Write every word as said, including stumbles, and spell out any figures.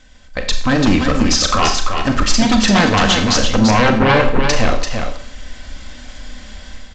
I took my leave of Missus Croft and proceeded to my lodgings at the Marlborough Hotel.